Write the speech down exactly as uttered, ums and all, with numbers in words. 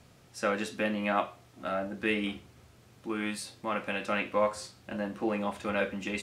So just bending up uh, the B blues minor pentatonic box and then pulling off to an open G